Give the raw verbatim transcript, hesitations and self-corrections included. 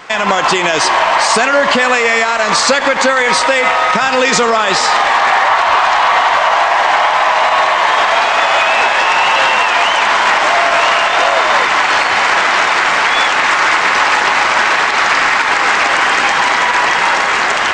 Ana Martinez, Senator Kelly Ayotte, and Secretary of State Condoleezza Rice.